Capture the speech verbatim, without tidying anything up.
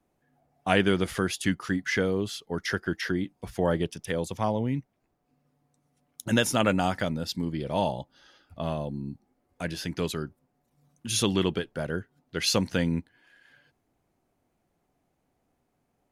either the first two Creep shows or Trick or Treat before I get to Tales of Halloween. And that's not a knock on this movie at all. Um, I just think those are just a little bit better. There's something